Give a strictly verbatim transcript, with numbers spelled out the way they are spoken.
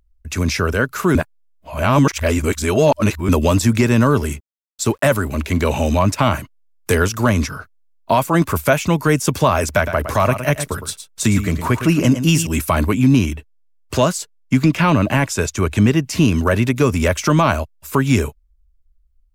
to ensure their crew, the ones who get in early, so everyone can go home on time. There's Grainger, offering professional-grade supplies backed by product experts, so you can quickly and easily find what you need. Plus, you can count on access to a committed team ready to go the extra mile for you.